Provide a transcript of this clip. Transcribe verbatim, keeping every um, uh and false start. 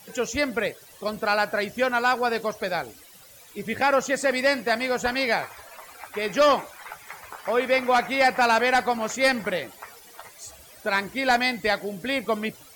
hecho siempre contra la traición al agua de Cospedal. Y fijaros si es evidente, amigos y amigas, que yo hoy vengo aquí a Talavera como siempre, tranquilamente a cumplir con mis